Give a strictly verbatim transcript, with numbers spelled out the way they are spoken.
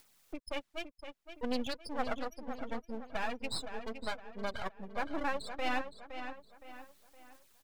Und den Schützen hat auch noch so ein bisschen das Sozialgefühl, dass man auch einen Sachenausberg